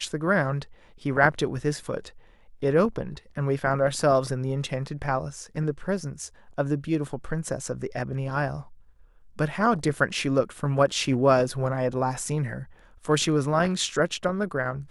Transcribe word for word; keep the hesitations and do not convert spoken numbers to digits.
the ground, he rapped it with his foot. It opened, and we found ourselves in the enchanted palace, in the presence of the beautiful princess of the Ebony Isle. But how different she looked from what she was when I had last seen her, for she was lying stretched on the ground,